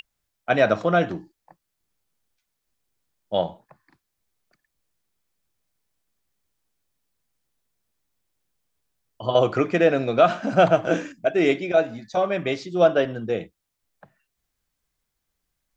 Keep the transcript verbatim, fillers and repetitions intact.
아니야, 나 호날두. 어. 어, 그렇게 되는 건가? 나도 얘기가 처음에 메시 좋아한다 했는데